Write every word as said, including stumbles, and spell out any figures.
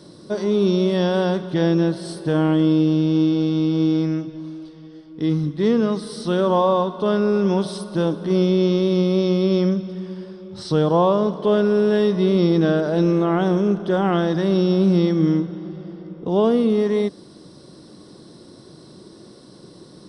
وإياك نستعين اهدنا الصراط المستقيم صراط الذين أنعمت عليهم غير